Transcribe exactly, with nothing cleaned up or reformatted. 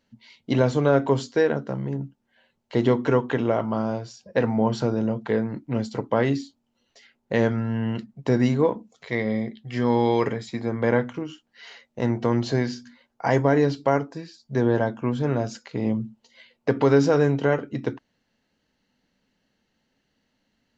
Y la zona costera también, que yo creo que es la más hermosa de lo que es nuestro país. Em, te digo que yo resido en Veracruz, entonces hay varias partes de Veracruz en las que te puedes adentrar y te